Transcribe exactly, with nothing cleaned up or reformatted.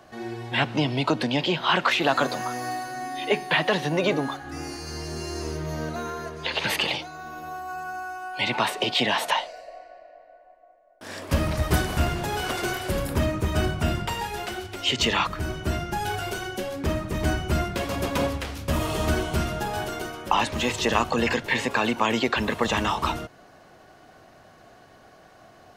मैं अपनी अम्मी को दुनिया की हर खुशी लाकर दूंगा, एक बेहतर जिंदगी दूंगा, लेकिन उसके लिए मेरे पास एक ही रास्ता है। ये चिराग आज मुझे इस चिराग को लेकर फिर से काली पहाड़ी के खंडर पर जाना होगा।